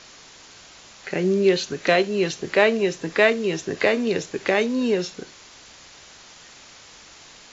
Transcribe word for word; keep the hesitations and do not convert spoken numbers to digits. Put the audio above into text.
Конечно, конечно, конечно, конечно, конечно, конечно.